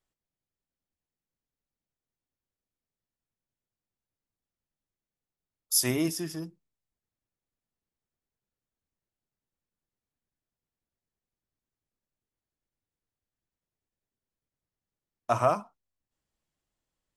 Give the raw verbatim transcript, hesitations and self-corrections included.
Sí, sí, sí. Ajá.